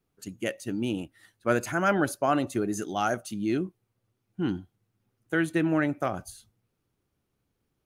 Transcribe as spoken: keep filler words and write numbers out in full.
to get to me. So by the time I'm responding to it, is it live to you? Hmm. Thursday morning thoughts.